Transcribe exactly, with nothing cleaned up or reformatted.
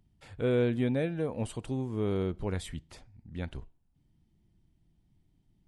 Euh, Lionel, on se retrouve pour la suite, bientôt.